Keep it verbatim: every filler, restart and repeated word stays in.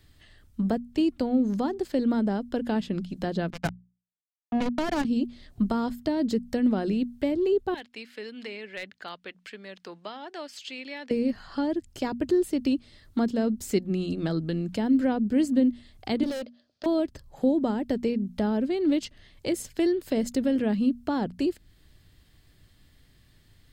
ਬੱਤੀ ਤੋਂ ਵੱਧ ਫਿਲਮਾਂ ਦਾ ਪ੍ਰਕਾਸ਼ਨ ਕੀਤਾ ਜਾਵੇਗਾ। ਨੇਪਾ ਰਾਹੀਂ ਬਾਫਟਾ ਜਿੱਤਣ ਵਾਲੀ ਪਹਿਲੀ ਭਾਰਤੀ ਫਿਲਮ ਦੇ ਰੈੱਡ ਕਾਰਪਟ ਪ੍ਰੀਮੀਅਰ ਤੋਂ ਬਾਅਦ ਆਸਟ੍ਰੇਲੀਆ ਦੇ ਹਰ ਕੈਪੀਟਲ ਸਿਟੀ ਮਤਲਬ Sydney, Melbourne, Canberra, Brisbane, Adelaide, Perth, Hobart ਅਤੇ ਡਾਰਵਿਨ ਵਿੱਚ ਇਸ ਫਿਲਮ ਫੈਸਟੀਵਲ ਰਾਹੀਂ ਭਾਰਤੀ